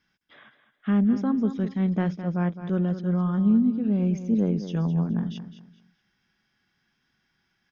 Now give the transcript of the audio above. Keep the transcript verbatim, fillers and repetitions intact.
هنوزم بزرگترین دستاورد دولت روحانی اینه که رئیسی رئیس جمهور نشه.